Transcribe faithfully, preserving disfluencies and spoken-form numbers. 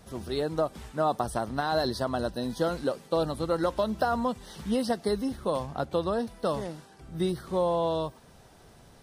sufriendo, no va a pasar nada, le llama la atención, lo, todos nosotros lo contamos. ¿Y ella qué dijo a todo esto? ¿Qué? Dijo,